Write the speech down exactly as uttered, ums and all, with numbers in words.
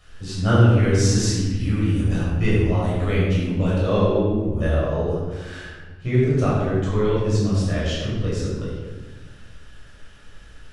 It's none of your sissy beauty about Bill I grant you, but oh, well. Here the doctor twirled his mustache complacently.